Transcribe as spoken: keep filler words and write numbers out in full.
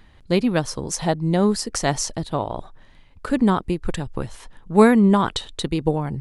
Lady Russell's had no success at all, could not be put up with, were not to be borne.